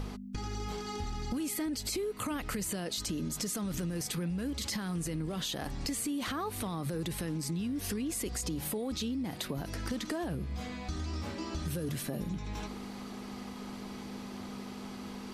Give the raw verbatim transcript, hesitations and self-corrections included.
We sent two crack research teams to some of the most remote towns in Russia to see how far Vodafone's new three sixty four G network could go. Vodafone.